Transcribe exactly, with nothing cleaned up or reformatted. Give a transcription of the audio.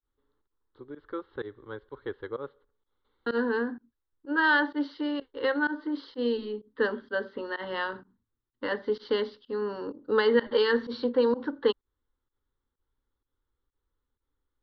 Tudo isso que eu sei, mas por quê? Você gosta? Aham. Não, assisti. Eu não assisti tantos assim, na real. Eu assisti acho que um. Mas eu assisti tem muito tempo.